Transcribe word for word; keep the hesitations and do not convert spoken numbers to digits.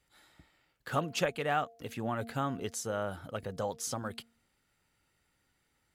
Come check it out if you want to come. It's uh, like adult summer camp.